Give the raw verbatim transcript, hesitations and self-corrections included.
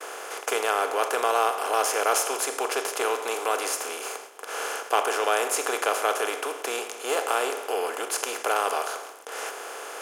Keňa a Guatemala hlásia rastúci počet tehotných mladistvých. Pápežová encyklika Fratelli Tutti je aj o ľudských právach.